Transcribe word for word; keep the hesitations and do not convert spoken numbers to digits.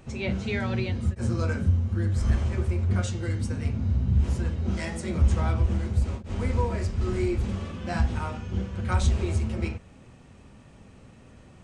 to get to your audience? There's a lot of groups, and people think percussion groups, I think sort of dancing or tribal groups. Or, we've always believed that um, percussion music can be